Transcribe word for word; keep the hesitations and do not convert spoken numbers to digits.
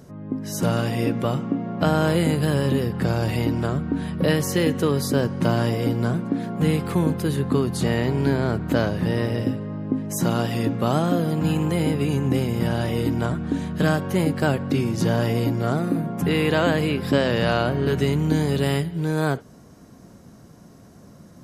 साहिबा आए घर काहे ना, ऐसे तो सताए ना, देखूं तुझको चैन आता है। साहिबा नींदे वींदे आए ना, रातें काटी जाए ना, तेरा ही ख्याल दिन रहना।